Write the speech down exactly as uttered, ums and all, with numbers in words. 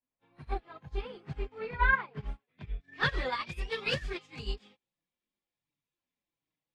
They'll change before your eyes. Come relax in the reef retreat.